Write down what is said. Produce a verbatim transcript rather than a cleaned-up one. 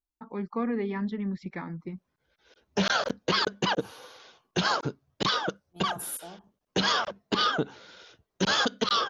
o il coro degli angeli musicanti? Minassa?